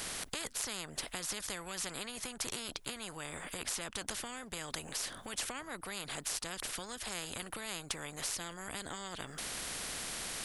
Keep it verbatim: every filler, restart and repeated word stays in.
It seemed as if there wasn't anything to eat anywhere except at the farm buildings, which Farmer Green had stuffed full of hay and grain during the summer and autumn.